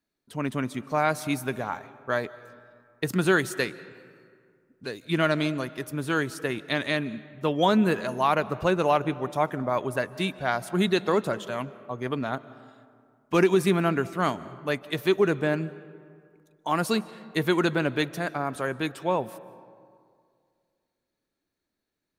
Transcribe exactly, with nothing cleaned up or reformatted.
twenty twenty-two class, he's the guy, right? It's Missouri State. The, you know what I mean? Like, it's Missouri State. And and the one that a lot of, the play that a lot of people were talking about was that deep pass, where he did throw a touchdown. I'll give him that. But it was even underthrown. Like, if it would have been, honestly, if it would have been a Big Ten, uh, I'm sorry, a Big twelve